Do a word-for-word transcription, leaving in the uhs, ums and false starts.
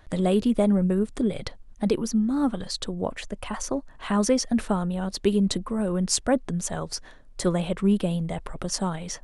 The lady then removed the lid, and it was marvellous to watch the castle, houses and farmyards begin to grow and spread themselves till they had regained their proper size.